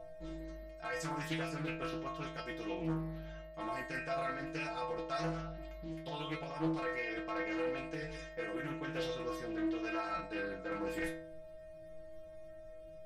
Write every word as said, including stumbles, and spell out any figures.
a esa modificación del presupuesto del capítulo uno. Vamos a intentar realmente aportar todo lo que podamos para que, para que realmente el gobierno encuentre esa solución dentro de la, de, de la modificación.